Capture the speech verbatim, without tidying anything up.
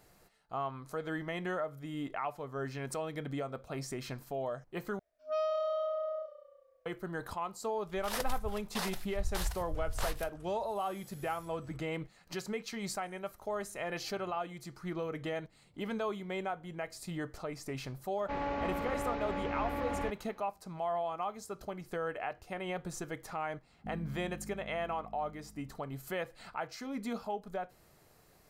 Um, for the remainder of the alpha version, it's only going to be on the PlayStation four. If you're away from your console, then I'm going to have a link to the P S N Store website that will allow you to download the game. Just make sure you sign in, of course, and it should allow you to preload again, even though you may not be next to your PlayStation four. And if you guys don't know, the alpha is going to kick off tomorrow on August the twenty-third at ten A M Pacific time, and then it's going to end on August the twenty-fifth. I truly do hope that